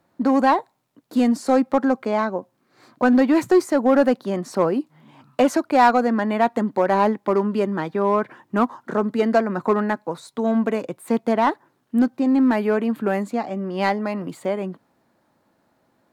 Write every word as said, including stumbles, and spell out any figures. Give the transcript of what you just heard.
duda quién soy por lo que hago. Cuando yo estoy seguro de quién soy, eso que hago de manera temporal por un bien mayor, ¿no? Rompiendo a lo mejor una costumbre, etcétera, no tiene mayor influencia en mi alma, en mi ser, en